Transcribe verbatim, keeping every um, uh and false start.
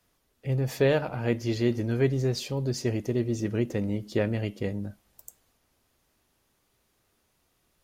Hennefer a rédigé des novélisations de séries télévisées britanniques et américaines.